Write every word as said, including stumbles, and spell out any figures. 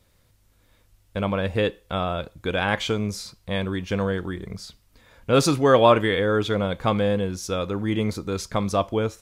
And I'm going to hit uh, go to actions and regenerate readings. Now this is where a lot of your errors are going to come in, is uh, the readings that this comes up with.